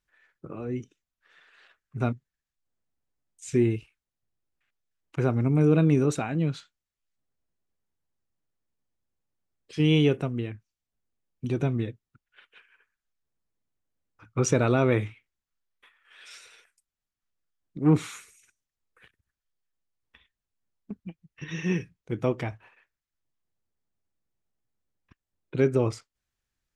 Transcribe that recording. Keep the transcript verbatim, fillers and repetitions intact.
Ay, pues a- sí, pues a mí no me duran ni dos años. Sí, yo también, yo también. O será la B. Uf, te toca. Tres dos.